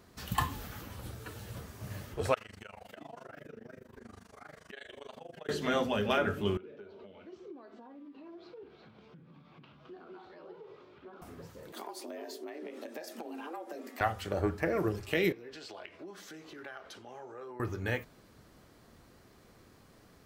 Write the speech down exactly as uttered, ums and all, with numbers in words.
Looks like he's gone. All right. Yeah, well, the whole place smells like lighter fluid at this point. This is more exciting than Taylor Swift. No, not really. No, I'm just kidding. Cost less, maybe. At this point, I don't think the cops at the hotel really care. They're just like, we'll figure it out tomorrow or the next.